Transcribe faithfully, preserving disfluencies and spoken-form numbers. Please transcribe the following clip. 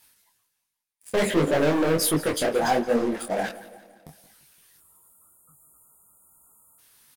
فکر میکنم من سوپ کدو حلوایی میخورم.